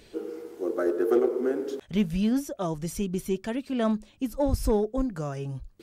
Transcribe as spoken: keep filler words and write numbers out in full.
or by development. Reviews of the C B C curriculum is also ongoing.